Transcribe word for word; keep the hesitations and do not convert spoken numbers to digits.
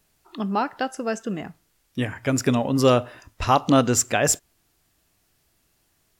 Und Marc, dazu weißt du mehr. Ja, ganz genau. Unser Partner des Geist